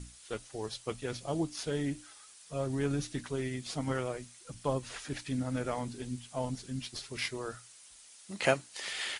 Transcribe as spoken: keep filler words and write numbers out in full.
set forth. But yes, I would say uh, realistically somewhere like above fifteen hundred ounce, inch, ounce inches for sure. Okay.